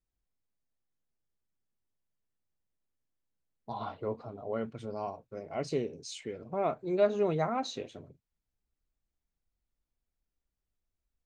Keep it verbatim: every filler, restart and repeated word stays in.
啊，有可能，我也不知道。对，而且血的话，应该是用鸭血什么的。